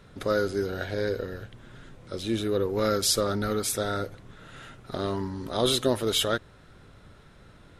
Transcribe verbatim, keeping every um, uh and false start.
The play was either a hit or that's usually what it was, so I noticed that. Um, I was just going for the strike.